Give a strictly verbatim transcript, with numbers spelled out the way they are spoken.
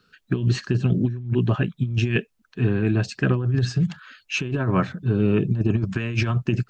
yol bisikletine uyumlu daha ince e, lastikler alabilirsin. Şeyler var. E, ne deniyor? V jant dedikleri